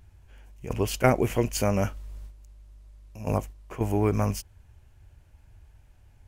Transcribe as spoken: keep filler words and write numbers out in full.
Yeah, we'll start with Fontana. I'll have cover with Man